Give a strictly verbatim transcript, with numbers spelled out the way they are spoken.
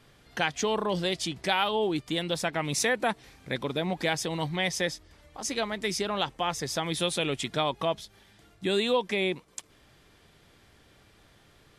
Cachorros de Chicago vistiendo esa camiseta. Recordemos que hace unos meses básicamente hicieron las paces Sammy Sosa y los Chicago Cubs. Yo digo que